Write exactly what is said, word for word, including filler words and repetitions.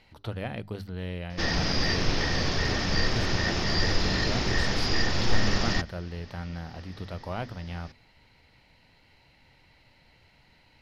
aktorea, ekoizle taldeetan aritutakoak, baina